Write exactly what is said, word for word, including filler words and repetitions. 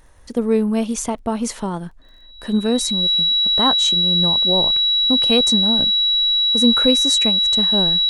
to the room where he sat by his father, conversing with him about she knew not what, nor cared to know, was increase of strength to her,